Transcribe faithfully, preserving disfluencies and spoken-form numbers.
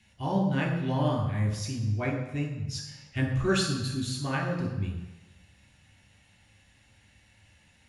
All night long I have seen white things and persons who smiled at me.